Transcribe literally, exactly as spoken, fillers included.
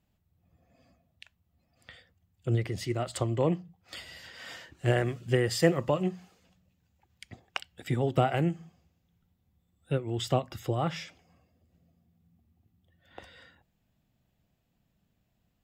And you can see that's turned on. Um, the centre button, if you hold that in, it will start to flash.